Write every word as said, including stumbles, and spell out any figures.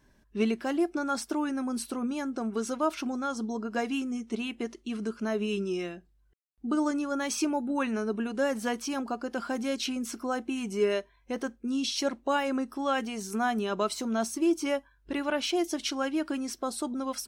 великолепно настроенным инструментом, вызывавшим у нас благоговейный трепет и вдохновение. Было невыносимо больно наблюдать за тем, как эта ходячая энциклопедия, этот неисчерпаемый кладезь знаний обо всем на свете превращается в человека, неспособного вспомнить